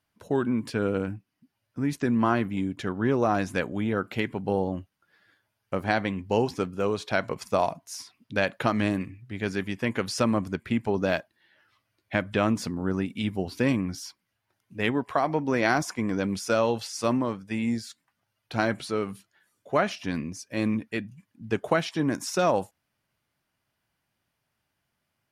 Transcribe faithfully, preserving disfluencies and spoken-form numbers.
important to, at least in my view, to realize that we are capable of having both of those type of thoughts that come in. Because if you think of some of the people that have done some really evil things, they were probably asking themselves some of these types of questions. And it, the question itself